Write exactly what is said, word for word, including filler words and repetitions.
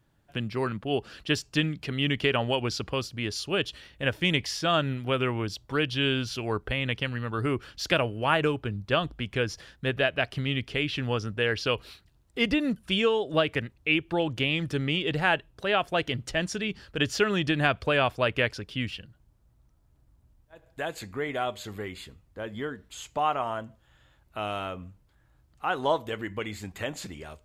and Jordan Poole just didn't communicate on what was supposed to be a switch. And a Phoenix Sun, whether it was Bridges or Payne, I can't remember who, just got a wide open dunk because that, that, that communication wasn't there. So it didn't feel like an April game to me. It had playoff-like intensity, but it certainly didn't have playoff-like execution. That, that's a great observation. That you're spot on. Um, I loved everybody's intensity out